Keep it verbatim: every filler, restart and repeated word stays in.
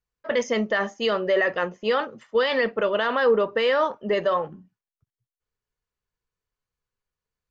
La presentación de la canción fue en el programa europeo "The Dome".